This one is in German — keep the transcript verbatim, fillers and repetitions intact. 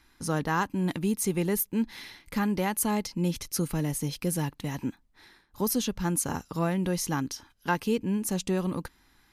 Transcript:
Soldaten wie Zivilisten kann derzeit nicht zuverlässig gesagt werden. Russische Panzer rollen durchs Land, Raketen zerstören Ukraine.